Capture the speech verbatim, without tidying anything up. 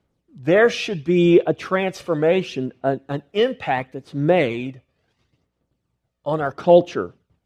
there should be a transformation, an, an impact that's made on our culture.